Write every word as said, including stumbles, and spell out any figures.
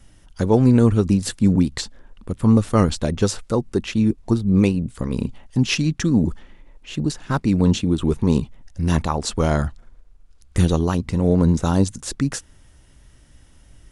I've only known her these few weeks, but from the first I just felt that she was made for me, and she too. She was happy when she was with me, and that I'll swear. There's a light in a woman's eyes that speaks